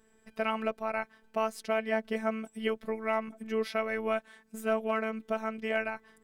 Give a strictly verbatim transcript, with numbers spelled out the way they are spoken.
احترام لپاره په استرالیا کې هم یو پروګرام جوړ شوی و. زه غواړم په همدې اړه